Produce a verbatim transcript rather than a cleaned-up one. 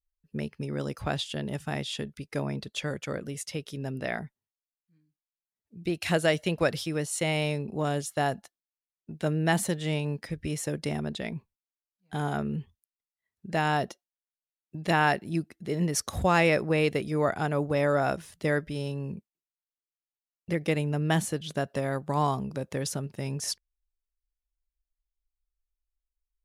make me really question if I should be going to church or at least taking them there. Because I think what he was saying was that the messaging could be so damaging, um, that that you, in this quiet way that you are unaware of, they're being, they're getting the message that they're wrong, that there's something